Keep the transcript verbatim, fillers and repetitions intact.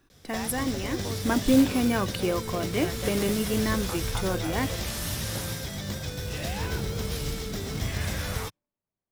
Tanzania, ma piny Kenya okiewo kode, bende nigi nam Victoria.